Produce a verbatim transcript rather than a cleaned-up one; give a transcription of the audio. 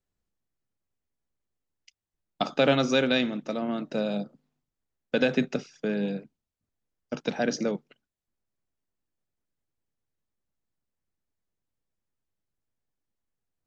اختار انا الظهير الايمن طالما انت بدات انت في اخترت الحارس الاول.